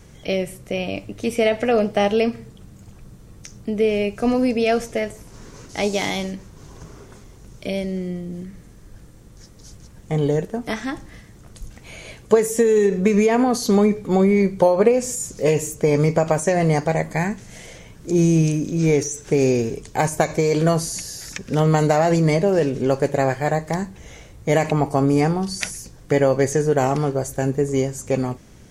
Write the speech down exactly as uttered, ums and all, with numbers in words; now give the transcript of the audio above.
Este, quisiera preguntarle de cómo vivía usted allá en en en Lerdo. Ajá. Pues eh, vivíamos muy muy pobres. Este, mi papá se venía para acá y, y este hasta que él nos nos mandaba dinero de lo que trabajara acá, era como comíamos, pero a veces durábamos bastantes días que no.